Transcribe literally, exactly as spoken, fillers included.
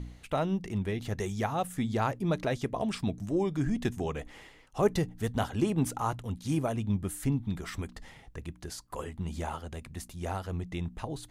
stand, in welcher der Jahr für Jahr immer gleiche Baumschmuck wohl gehütet wurde. Heute wird nach Lebensart und jeweiligem Befinden geschmückt. Da gibt es goldene Jahre, da gibt es die Jahre mit den Paus